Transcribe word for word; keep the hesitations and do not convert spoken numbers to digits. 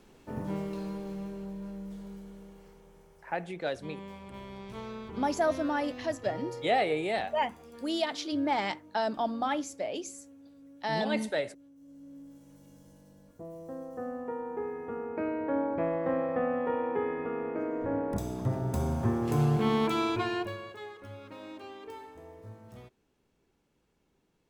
How did you guys meet? Myself and my husband? Yeah, yeah, yeah. Yeah. We actually met um, on MySpace. Um, MySpace?